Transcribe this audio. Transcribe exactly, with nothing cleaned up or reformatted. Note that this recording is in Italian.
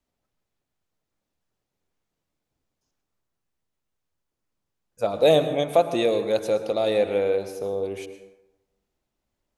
Esatto, eh, ma infatti io grazie ad Outlier eh, sto riuscendo.